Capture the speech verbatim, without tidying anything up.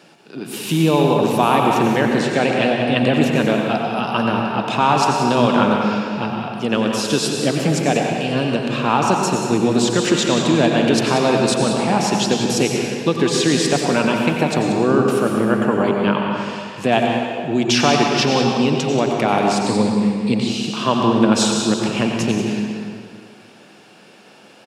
feel or vibe within America is you got to end everything on a, a, on a, a positive note. On a, uh, you know, it's just everything's got to end positively. Well, the scriptures don't do that. And I just highlighted this one passage that would say, look, there's serious stuff going on. I think that's a word for America right now. That we try to join into what God is doing in humbling us, repenting,